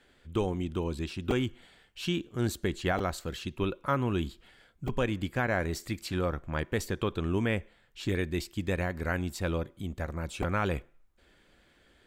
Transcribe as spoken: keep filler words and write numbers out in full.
două mii douăzeci și doi și, în special, la sfârșitul anului, după ridicarea restricțiilor mai peste tot în lume și redeschiderea granițelor internaționale.